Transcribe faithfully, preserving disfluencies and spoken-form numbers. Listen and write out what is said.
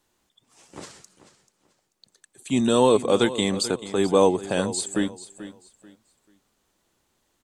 If you know of other games that play well with hands-free